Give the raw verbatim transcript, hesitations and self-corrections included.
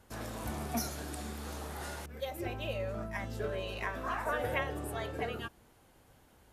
Yes, I do, actually. Um, podcast is like cutting off